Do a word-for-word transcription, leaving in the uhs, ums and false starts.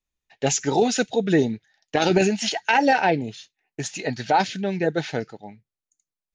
Das große Problem, darüber sind sich alle einig, ist die Entwaffnung der Bevölkerung.